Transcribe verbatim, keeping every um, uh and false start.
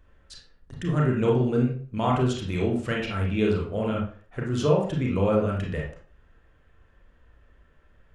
The two hundred noblemen, martyrs to the old French ideas of honor, had resolved to be loyal unto death.